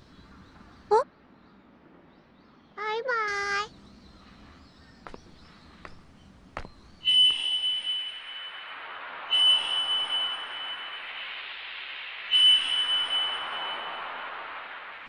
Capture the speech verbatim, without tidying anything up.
あ、バイバイ。